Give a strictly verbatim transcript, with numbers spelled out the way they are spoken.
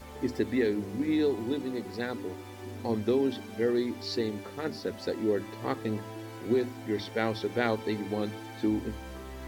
is to be a real living example on those very same concepts that you are talking with your spouse about, that you want to